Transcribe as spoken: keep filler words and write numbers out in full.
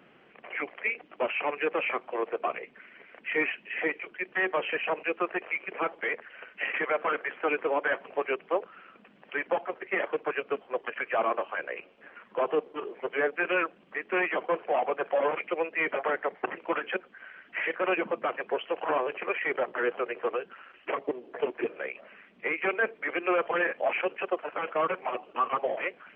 চুক্তি বা সমঝোতা স্বাক্ষর হতে পারে। সেই চুক্তিতে বা সেই সমঝোতাতে কি কি থাকবে সে ব্যাপারে বিস্তারিতভাবে এখন পর্যন্ত দুই পক্ষ থেকে এখন পর্যন্ত কোনো কিছু জানানো হয় নাই। গত দু একদিনের ভিতরে যখন আমাদের পররাষ্ট্রমন্ত্রী এই ব্যাপারে একটা ফোন করেছেন, সেখানে যখন তাকে প্রশ্ন করা হয়েছিল সেই ব্যাপারে তিনি কোনো উত্তর দেন নাই। এই জন্য বিভিন্ন ব্যাপারে অস্বচ্ছতা থাকার কারণে নানা মনে